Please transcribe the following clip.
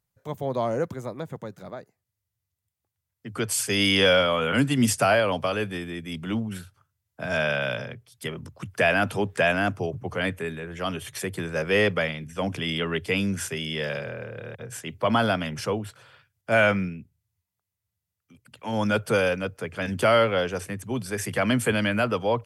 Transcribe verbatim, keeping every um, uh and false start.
profondeur-là, présentement, ne fait pas le travail? Écoute, c'est euh, un des mystères. On parlait des, des, des Blues euh, qui, qui avaient beaucoup de talent, trop de talent pour, pour connaître le, le genre de succès qu'ils avaient. Ben, disons que les Hurricanes, c'est, euh, c'est pas mal la même chose. Euh, on, notre, notre chroniqueur, Jocelyn Thibault, disait que c'est quand même phénoménal de voir